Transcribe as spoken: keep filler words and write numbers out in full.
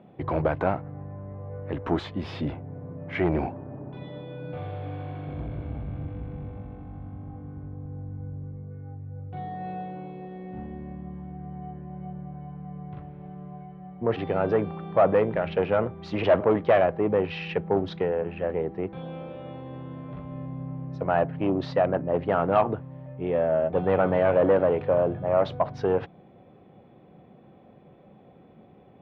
Les combattants, elles poussent ici, chez nous. Moi, j'ai grandi avec beaucoup de problèmes quand j'étais jeune. Si j'avais pas eu le karaté, ben je sais pas où j'aurais été. Ça m'a appris aussi à mettre ma vie en ordre et euh, devenir un meilleur élève à l'école, meilleur sportif.